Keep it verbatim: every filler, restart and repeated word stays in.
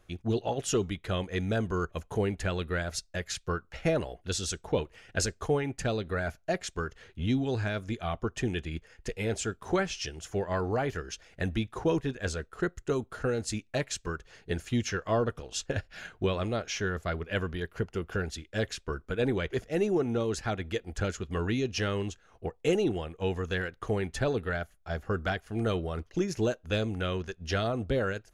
will also become a member of Cointelegraph's expert panel. This is a quote. As a Cointelegraph expert, you will have the opportunity to answer questions for our writers and be quoted as a cryptocurrency expert in future articles. Well, I'm not sure if I would ever be a cryptocurrency expert, but anyway, if anyone knows how to get in touch with Maria Jones or anyone over there at Cointelegraph, I've heard back from no one, please let them know that John Barrett,